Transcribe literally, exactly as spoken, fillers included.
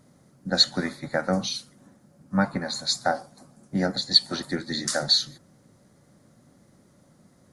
descodificadors, màquines d'estat i altres dispositius digitals.